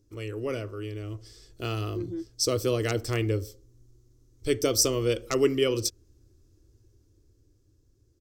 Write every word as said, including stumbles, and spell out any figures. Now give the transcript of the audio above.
or whatever, you know? Um, mm-hmm. So I feel like I've kind of picked up some of it. I wouldn't be able to